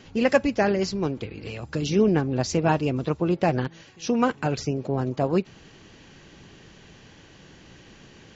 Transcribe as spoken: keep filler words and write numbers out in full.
i la capital és Montevideo, que junt amb la seva àrea metropolitana suma el cinquanta-vuit